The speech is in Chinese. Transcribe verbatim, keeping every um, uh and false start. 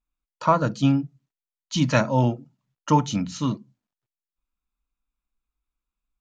他的经记载欧洲仅次。